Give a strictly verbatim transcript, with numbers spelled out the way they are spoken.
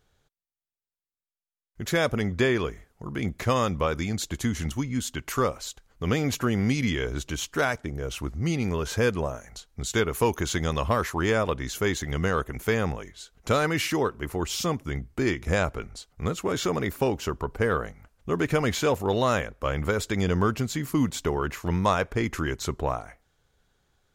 It's happening daily. We're being conned by the institutions we used to trust. The mainstream media is distracting us with meaningless headlines instead of focusing on the harsh realities facing American families. Time is short before something big happens, and that's why so many folks are preparing. They're becoming self-reliant by investing in emergency food storage from My Patriot Supply.